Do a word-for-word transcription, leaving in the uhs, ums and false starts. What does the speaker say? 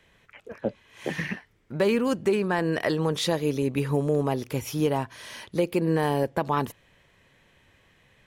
بيروت دايما المنشغلة بهموم الكثيرة، لكن طبعا